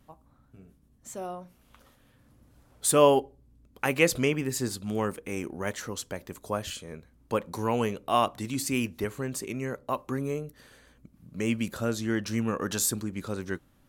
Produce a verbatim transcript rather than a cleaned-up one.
So. So, I guess maybe this is more of a retrospective question, but growing up, did you see a difference in your upbringing? Maybe because you're a dreamer or just simply because of your